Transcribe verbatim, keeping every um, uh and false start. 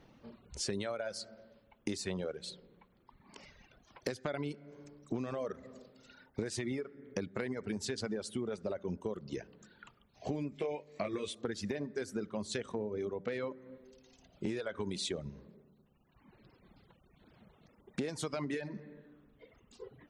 señoras y señores, es para mí un honor recibir el Premio Princesa de Asturias de la Concordia, junto a los presidentes del Consejo Europeo y de la Comisión. Pienso también